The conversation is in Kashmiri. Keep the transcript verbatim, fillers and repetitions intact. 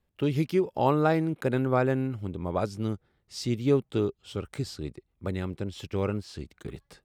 تُہۍ ہیٚکِو آن لایِن کٕنَن والٮ۪ن ہُنٛد موازنہٕ سیرِیو تہٕ سُرخہِ سۭتۍ بنیمٕتین سٹورن سۭتۍ کٔرِتھ ۔